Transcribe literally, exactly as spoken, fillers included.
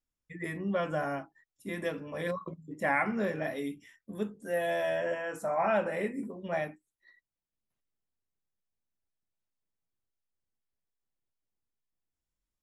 Thế đến bao giờ chia được mấy hôm thì chán rồi lại vứt uh, xó ở đấy thì cũng mệt.